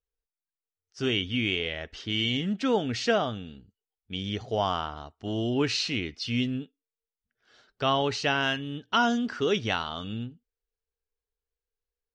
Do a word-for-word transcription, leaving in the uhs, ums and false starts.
醉月频众盛，迷花不是君。高山安可仰？